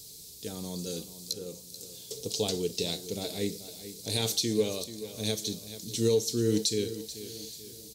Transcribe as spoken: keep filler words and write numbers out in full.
down on the the, the plywood deck. But I, I I have to uh, I have to drill through to